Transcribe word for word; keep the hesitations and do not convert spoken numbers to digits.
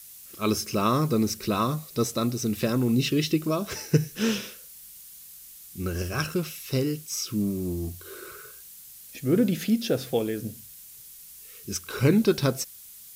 Alles klar, dann ist klar, dass Dantes Inferno nicht richtig war. Ein Rachefeldzug. Ich würde die Features vorlesen. Es könnte tatsächlich